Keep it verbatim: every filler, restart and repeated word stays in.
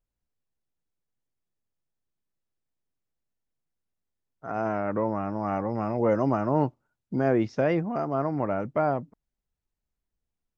Aro, mano, aro, mano. Bueno, mano, me avisa, hijo, a mano moral, pa,